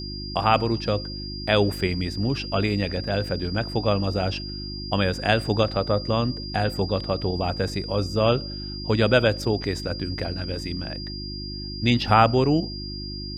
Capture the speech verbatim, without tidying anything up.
A háború csak eufémizmus, a lényeget elfedő megfogalmazás, amely az elfogadhatatlant elfogadhatóvá teszi azzal, hogy a bevett szókészletünkkel nevezi meg. Nincs háború,